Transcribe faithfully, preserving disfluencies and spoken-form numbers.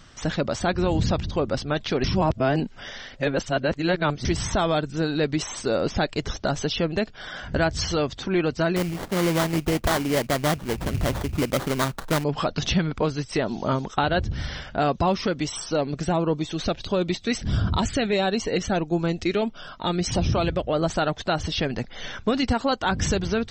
სახება საგზაო უსაფრთხოებას მათ შორის შუაბან სადაც გამთვის სავარძლების საკითხს და ასე შემდეგ რაც ვთვლი რომ ძალიან მნიშვნელოვანი დეტალია და ვაძლევთ ამ თავისუფლებას რომ აქ გამოვხატო ჩემი პოზიცია მყარად ბავშვების მგზავრობის უსაფრთხოებისთვის ასევე არის ეს არგუმენტი რომ ამის საშუალება ყველას არ აქვს და ასე შემდეგ მოდით ახლა ტაქსებზე